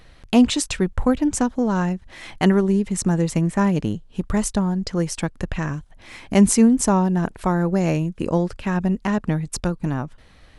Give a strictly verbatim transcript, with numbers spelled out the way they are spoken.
Anxious to report himself alive and relieve his mother's anxiety, he pressed on till he struck the path, and soon saw not far away the old cabin Abner had spoken of.